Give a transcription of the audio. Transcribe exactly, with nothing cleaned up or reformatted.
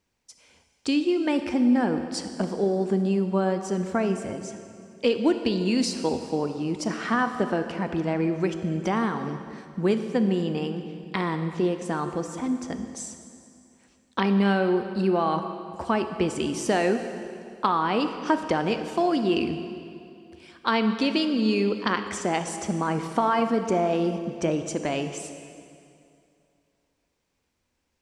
Do you make a note of all the new words and phrases? It would be useful for you to have the vocabulary written down with the meaning and the example sentence. I know you are quite busy, so I have done it for you. I'm giving you access to my five-a-day database.